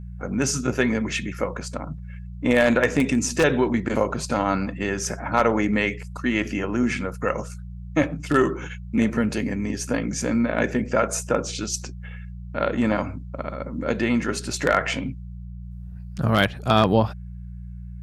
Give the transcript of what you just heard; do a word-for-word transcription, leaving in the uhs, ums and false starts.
And this is the thing that we should be focused on. And I think instead what we've been focused on is how do we make create the illusion of growth through knee printing and these things. And I think that's that's just, uh, you know, uh, a dangerous distraction. All right. Uh, well,